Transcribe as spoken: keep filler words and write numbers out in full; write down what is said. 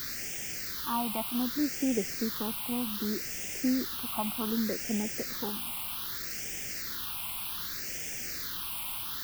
I definitely see the sleepover be key to controlling the connected home.